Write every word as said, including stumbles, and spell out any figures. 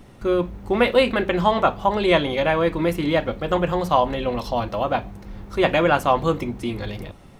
คือกูไม่เอ้ยมันเป็นห้องแบบห้องเรียนอะไรอย่างเงี้ยก็ได้เว้ยกูไม่ซีเรียสแบบไม่ต้องเป็นห้องซ้อมในโรงละครแต่ว่าแบบคืออยากได้เวลาซ้อมเพิ่มจริงๆอะไรเงี้ย